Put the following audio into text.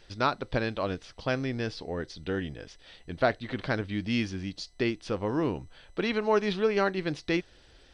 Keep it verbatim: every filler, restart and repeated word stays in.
is not dependent on its cleanliness or its dirtiness. In fact, you could kind of view these as each states of a room. But even more, these really aren't even states.